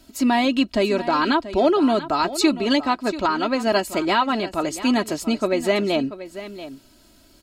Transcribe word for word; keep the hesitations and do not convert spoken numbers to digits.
Egipta i Jordana ponovno odbacio bile kakve planove za raseljavanje Palestinaca s njihove zemlje.